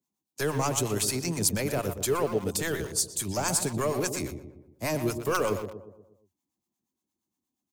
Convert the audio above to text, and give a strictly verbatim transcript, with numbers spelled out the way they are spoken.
Their modular seating is made out of durable materials to last and grow with you. And with Burrow,